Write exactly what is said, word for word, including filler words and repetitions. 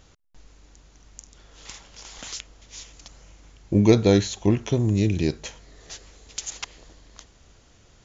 угадай сколько мне лет